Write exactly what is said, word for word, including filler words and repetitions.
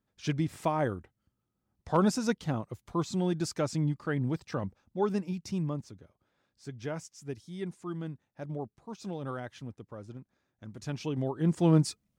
should be fired. Parnas' account of personally discussing Ukraine with Trump more than eighteen months ago suggests that he and Fruman had more personal interaction with the president and potentially more influence